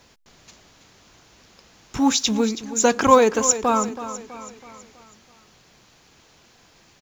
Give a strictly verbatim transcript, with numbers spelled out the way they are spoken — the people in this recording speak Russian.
Пусть вы, закрой это спам.